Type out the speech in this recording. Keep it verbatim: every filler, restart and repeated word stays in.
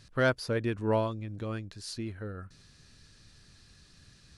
Perhaps I did wrong in going to see her.